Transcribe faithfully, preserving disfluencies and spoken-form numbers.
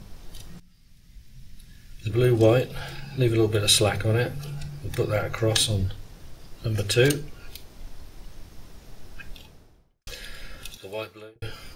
The blue white, leave a little bit of slack on it. We'll put that across on number two. The white blue.